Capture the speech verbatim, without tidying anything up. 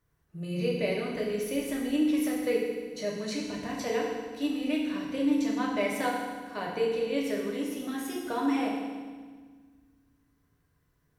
मेरे पैरों तले से जमीन खिसक गई जब मुझे पता चला कि मेरे खाते में जमा पैसा खाते के लिए जरूरी सीमा से कम है।